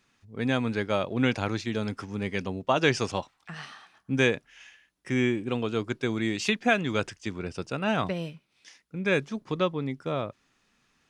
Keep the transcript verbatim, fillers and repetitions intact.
왜냐하면 제가 오늘 다루시려는 그분에게 너무 빠져 있어서. 아. 근데 그 그런 거죠. 그때 우리 실패한 육아 특집을 했었잖아요. 네. 근데 쭉 보다 보니까